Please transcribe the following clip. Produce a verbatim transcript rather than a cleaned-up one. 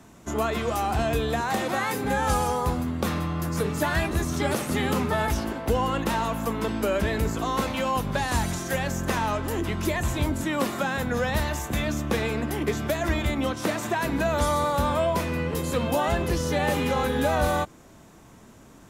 That's why you are alive, I know. Sometimes it's just too much. Worn out from the burdens on your back. Stressed out, you can't seem to find rest. This pain is buried in your chest, I know. Someone to share your love.